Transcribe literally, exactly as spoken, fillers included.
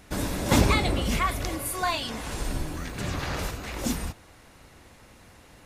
An enemy has been slain.